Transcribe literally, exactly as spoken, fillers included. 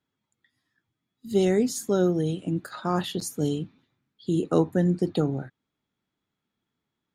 Very slowly and cautiously he opened the door.